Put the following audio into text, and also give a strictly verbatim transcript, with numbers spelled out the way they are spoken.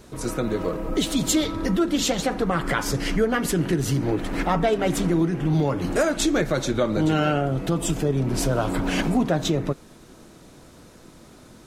Să stăm de vorbă. Știi ce? Du-te și așteaptă-mă acasă. Eu n-am să întârzi mult. Abia îi mai ții de urât lui Molly. Da, ce mai face doamna? Tot suferind de săracă. Guta aceea pe...